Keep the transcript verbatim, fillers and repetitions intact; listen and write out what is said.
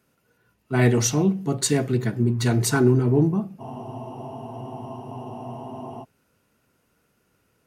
L'aerosol pot ser aplicat mitjançant una bomba